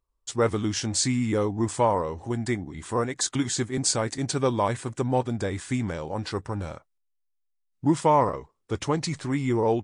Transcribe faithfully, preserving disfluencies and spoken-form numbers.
Revolution C E O Rufaro Gwindingwi for an exclusive insight into the life of the modern-day female entrepreneur. Rufaro, the twenty-three-year-old